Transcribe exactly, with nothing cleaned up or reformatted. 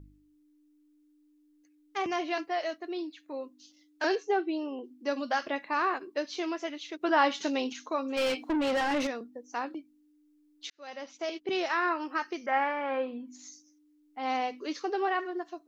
É, na janta eu também, tipo, antes de eu vir, de eu mudar pra cá, eu tinha uma certa dificuldade também de comer comida na janta, sabe? Tipo, era sempre, ah, um Rapidez. É, isso quando eu morava na faculdade.